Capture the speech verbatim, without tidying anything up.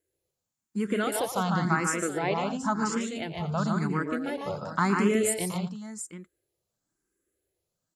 You can also find advice for writing, publishing, and promoting your work in my book, Ideas and Ideas in